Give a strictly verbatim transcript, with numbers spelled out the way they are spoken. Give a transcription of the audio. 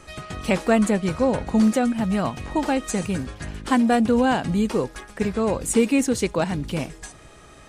객관적이고 공정하며 포괄적인 한반도와 미국 그리고 세계 소식과 함께